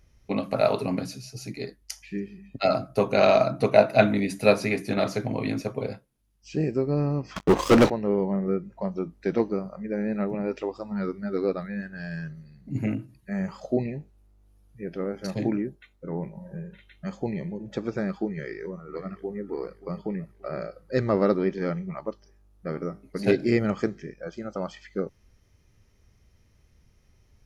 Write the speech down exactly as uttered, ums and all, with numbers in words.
unos para otros meses. Así que Sí, sí, sí. nada, toca, toca administrarse y gestionarse como bien se pueda. Sí, toca cogerla cuando, cuando, cuando te toca. A mí también alguna vez trabajando me ha, me ha tocado también en, Ujú. en junio y otra vez en Sí, julio, pero bueno, eh, en junio, muchas veces en junio y bueno, lo que en junio, pues, pues en junio. Ah, es más barato irse a ninguna parte, la verdad. Porque sí. y hay menos gente, así no está masificado.